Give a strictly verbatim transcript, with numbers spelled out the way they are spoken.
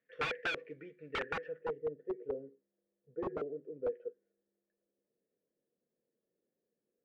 Projekte auf Gebieten der wirtschaftlichen Entwicklung, Bildung und Umweltschutz.